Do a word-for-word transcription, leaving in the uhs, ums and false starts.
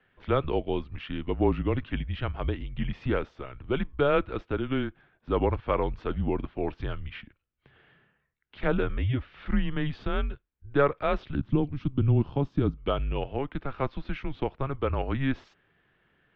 ایسلند آغاز میشه و واژگان کلیدیش هم همه انگلیسی هستند، ولی بعد از طریق زبان فرانسوی وارد فارسی هم میشه. کلمه فری میسن در اصل اطلاق میشد به نوع خاصی از بناها که تخصصشون ساختن بناهای